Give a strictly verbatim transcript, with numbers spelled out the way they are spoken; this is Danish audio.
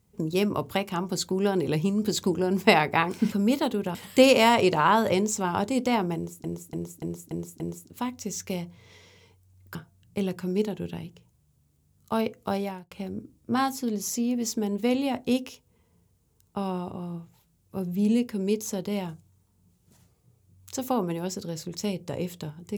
hjem og prikke ham på skulderen, eller hende på skulderen hver gang. Committer du dig? Det er et eget ansvar, og det er der, man faktisk skal... Eller committer du dig ikke? Og, og jeg kan meget tydeligt sige, hvis man vælger ikke at, at, at ville committe sig der, så får man jo også et resultat derefter. Det